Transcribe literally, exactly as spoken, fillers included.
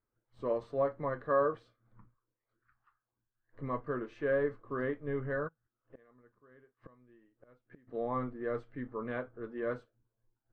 So I'll select my curves, come up here to shave, create new hair, and I'm going to create it from the S P Blonde, the S P Brunette, or the S